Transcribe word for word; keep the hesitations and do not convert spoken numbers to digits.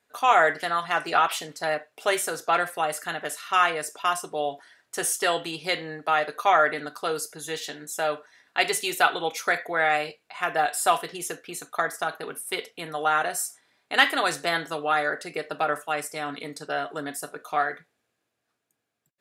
card, then I'll have the option to place those butterflies kind of as high as possible to still be hidden by the card in the closed position. So I just used that little trick where I had that self-adhesive piece of cardstock that would fit in the lattice. And I can always bend the wire to get the butterflies down into the limits of the card.